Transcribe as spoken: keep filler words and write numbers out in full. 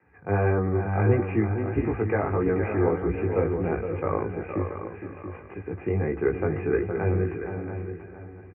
Um, I think she, people forget how young she was when she first met Charles. She was just a teenager, essentially. And